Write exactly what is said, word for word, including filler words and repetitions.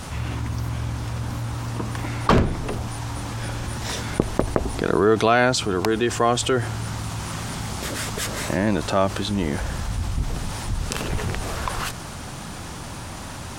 Got a rear glass with a rear defroster, and the top is new.